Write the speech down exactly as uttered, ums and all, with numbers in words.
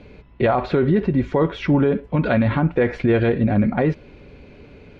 Er absolvierte die Volksschule und eine Handwerkslehre in einem Eisenwerk.